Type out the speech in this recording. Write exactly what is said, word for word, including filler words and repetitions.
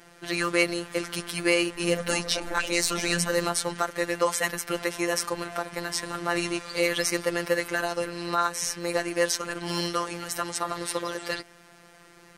Río Beni, el Kikibey y el Toichi. Esos ríos además son parte de dos áreas protegidas como el Parque Nacional Madidi, eh, recientemente declarado el más megadiverso del mundo, y no estamos hablando solo de territorio.